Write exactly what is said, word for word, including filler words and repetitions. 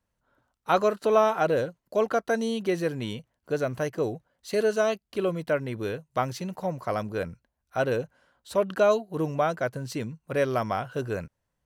आगरतला आरो कलकातानि गेजेरनि गोजानथाइखौ से रोजा किल'मिटारनिबो बांसिन खम खालामगोन आरो चटगांव रुंमा गाथोनसिम रेल लामा होगोन।